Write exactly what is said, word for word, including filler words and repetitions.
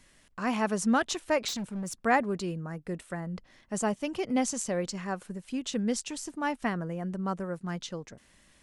I have as much affection for Miss Bradwardine, my good friend, as I think it necessary to have for the future mistress of my family and the mother of my children.